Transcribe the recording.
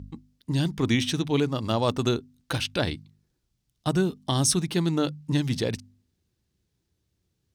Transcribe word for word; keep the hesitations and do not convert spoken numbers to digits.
ഞാൻ പ്രതീക്ഷിച്ചതുപോലെ നന്നാവാത്തത് കഷ്ടായി. അത് ആസ്വദിക്കാമെന്ന് ഞാൻ വിചാരി